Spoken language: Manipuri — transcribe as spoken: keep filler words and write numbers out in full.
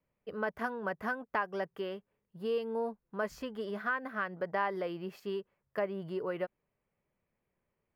ꯃꯊꯪ ꯃꯊꯪ ꯇꯥꯛꯂꯛꯀꯦ, ꯌꯦꯡꯉꯨ ꯃꯁꯤꯒꯤ ꯏꯍꯥꯟ ꯍꯥꯟꯕꯗ ꯂꯩꯔꯤꯁꯤ ꯀꯔꯤꯒꯤ ꯑꯣꯏꯔꯝ